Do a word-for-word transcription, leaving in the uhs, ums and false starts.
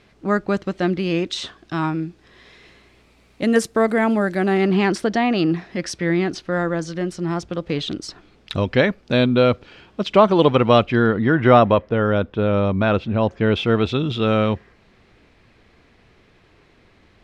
work with with M D H. Um, in this program, we're going to enhance the dining experience for our residents and hospital patients. Okay, and uh, let's talk a little bit about your, your job up there at uh, Madison Healthcare Services. Uh,